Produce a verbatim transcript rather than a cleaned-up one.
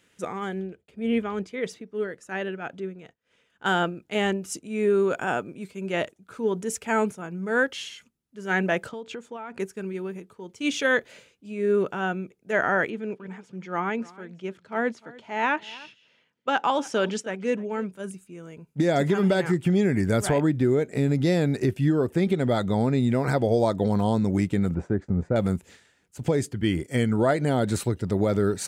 on community volunteers, people who are excited about doing it. Um, and you um, you can get cool discounts on merch designed by Culture Flock. It's going to be a wicked cool T-shirt. You um, there are even we're going to have some drawings for gift cards for cash, but also just that good, warm, fuzzy feeling. Yeah, giving back to the community. That's right. Why we do it. And again, if you are thinking about going and you don't have a whole lot going on the weekend of the sixth and the seventh, it's a place to be. And right now, I just looked at the weather.